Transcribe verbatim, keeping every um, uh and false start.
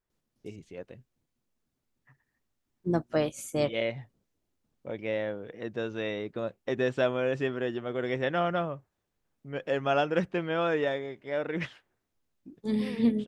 diecisiete. No puede ser. diez. Porque entonces, como- entonces Samuel siempre, yo me acuerdo que decía, no, no, me- el malandro este me odia, que qué horrible.